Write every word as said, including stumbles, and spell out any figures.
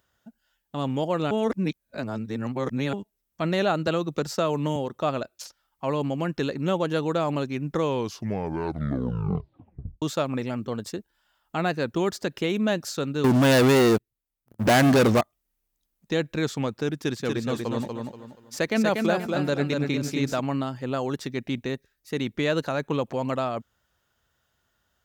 நம்ம மோகன்லால் அந்த ரொம்ப பண்ணையில் அந்த அளவுக்கு பெருசாக ஒன்றும் ஒர்க் ஆகலை, அவ்வளோ மொமெண்ட் இல்லை. இன்னும் கொஞ்சம் கூட அவங்களுக்கு இன்ட்ரோ சும்மா புதுசாக பண்ணிக்கலாம்னு தோணுச்சு. ஆனால் டுவர்ட்ஸ் த கிளைமேக்ஸ் வந்து உண்மையாகவே பேங்கர் தான். தியேட்டரே சும்மா தெரிச்சிருச்சு அப்படின்னு சொல்லணும் சொல்லணும் செகண்ட் ஹாஃப்ல அந்த ரெண்டு கிங்ஸ்லி தமன்னா எல்லாம் ஒழிச்சு கட்டிட்டு சரி இப்பயாவது கதைக்குள்ளே போங்கடா